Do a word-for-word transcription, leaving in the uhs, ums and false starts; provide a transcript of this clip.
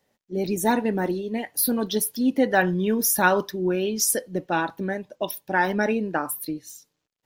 Le riserve marine sono gestite dal New South Wales Department of Primary Industries.